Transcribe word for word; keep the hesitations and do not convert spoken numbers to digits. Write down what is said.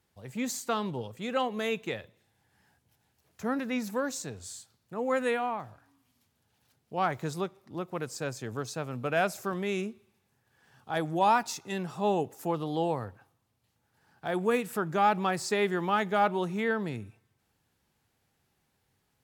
if you stumble, if you don't make it, turn to these verses. Know where they are. Why? Because look, look what it says here, verse seven. But as for me, I watch in hope for the Lord. I wait for God my Savior. My God will hear me.